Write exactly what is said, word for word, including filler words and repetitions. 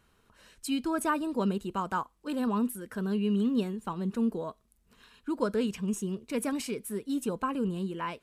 据多家英国媒体报道，威廉王子可能于明年访问中国。如果得以成行，这将是自一九八六年以来